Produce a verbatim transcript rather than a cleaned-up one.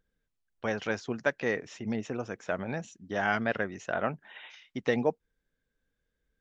Pues resulta que sí me hice los exámenes, ya me revisaron y tengo